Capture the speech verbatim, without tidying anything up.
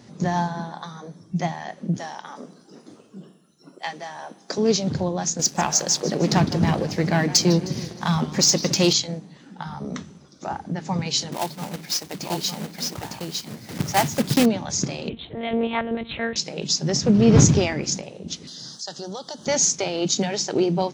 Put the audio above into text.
the um, the the um, uh, the collision coalescence process that we talked about with regard to um, precipitation. Um, Uh, the formation of ultimately precipitation, precipitation. So that's the cumulus stage. And then we have the mature stage. So this would be the scary stage. So if you look at this stage, notice that we both